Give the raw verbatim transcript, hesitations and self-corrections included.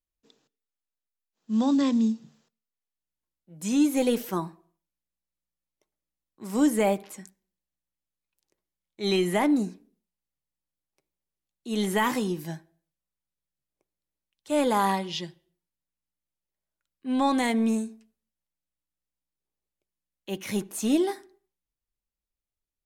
Mon ami. Dix éléphants. Vous êtes les amis. Ils arrivent. Quel âge? Mon ami. Écrit-il?